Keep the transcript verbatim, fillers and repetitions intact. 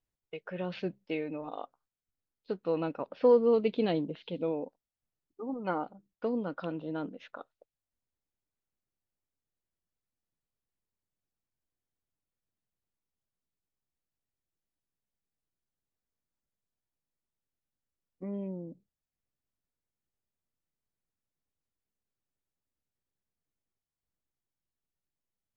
で暮らすっていうのは、ちょっとなんか想像できないんですけど、どんな、どんな感じなんですか？うん。